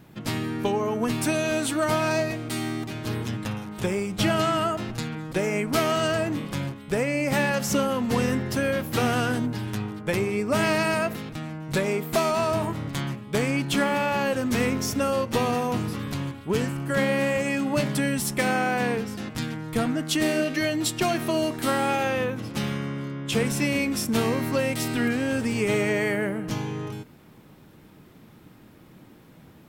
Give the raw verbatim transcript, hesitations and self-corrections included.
For a winter's ride, they jump, they run, they have some winter fun. They laugh, they fall, they try to make snowballs. With gray winter skies come the children's joyful cries, chasing snowflakes through the air.